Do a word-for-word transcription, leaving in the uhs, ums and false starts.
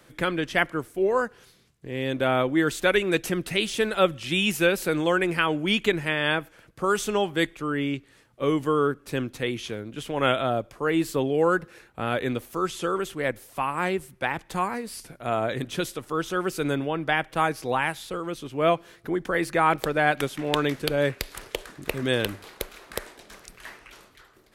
Come to chapter four, and uh, we are studying the temptation of Jesus and learning how we can have personal victory over temptation. Just want to uh, praise the Lord. Uh, in the first service, we had five baptized uh, in just the first service, and then one baptized last service as well. Can we praise God for that this morning today? Amen.